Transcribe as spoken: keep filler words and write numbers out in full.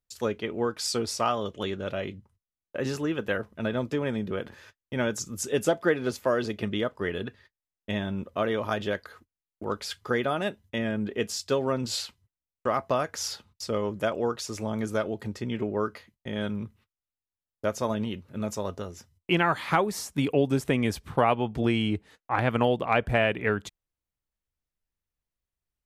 like it works so solidly that I I just leave it there and I don't do anything to it. You know, it's it's, it's upgraded as far as it can be upgraded, and Audio Hijack works great on it, and it still runs Dropbox, so that works as long as that will continue to work, and that's all I need, and that's all it does. In our house, the oldest thing is probably, I have an old iPad Air two.